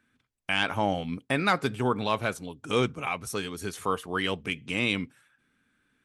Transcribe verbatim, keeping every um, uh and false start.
at home. And not that Jordan Love hasn't looked good, but obviously it was his first real big game.